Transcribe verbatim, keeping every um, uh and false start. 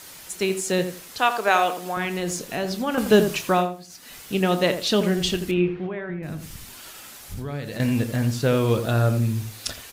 states to talk about wine as, as one of the drugs, you know, that children should be wary of. Right, and and so um,